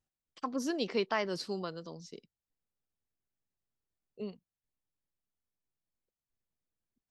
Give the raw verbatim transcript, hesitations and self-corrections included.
它不是你可以带着出门的东西。嗯，